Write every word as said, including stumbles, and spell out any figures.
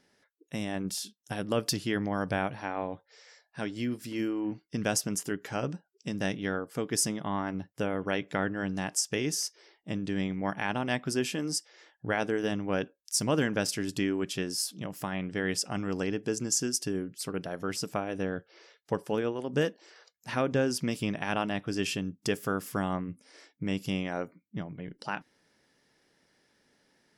And I'd love to hear more about how how you view investments through Cub, in that you're focusing on the right gardener in that space and doing more add-on acquisitions rather than what some other investors do, which is, you know, find various unrelated businesses to sort of diversify their portfolio a little bit. How does making an add-on acquisition differ from making a, you know, maybe plat?